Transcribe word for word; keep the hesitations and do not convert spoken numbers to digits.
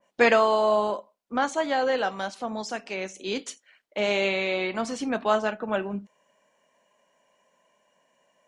Pero más allá de la más famosa que es It, eh, no sé si me puedas dar como algún